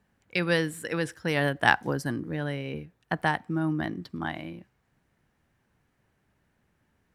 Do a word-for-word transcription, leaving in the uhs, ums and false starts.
It was it was clear that that wasn't really, at that moment, my